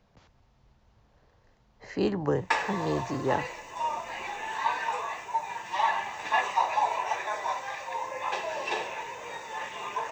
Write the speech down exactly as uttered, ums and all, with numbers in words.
фильмы комедия